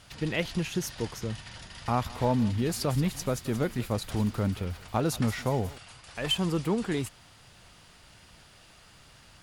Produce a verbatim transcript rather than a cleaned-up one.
Ich bin echt eine Schissbuchse. Ach komm, hier ist doch nichts, was dir wirklich was tun könnte. Alles nur Show. Es ist schon so dunkel, ich